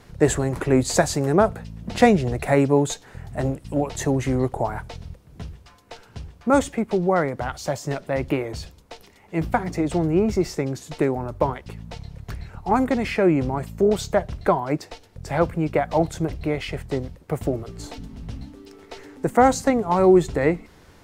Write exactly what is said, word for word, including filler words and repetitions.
This will include setting them up, changing the cables and what tools you require. Most people worry about setting up their gears. In fact, it is one of the easiest things to do on a bike. I'm going to show you my four-step guide to helping you get ultimate gear shifting performance. The first thing I always do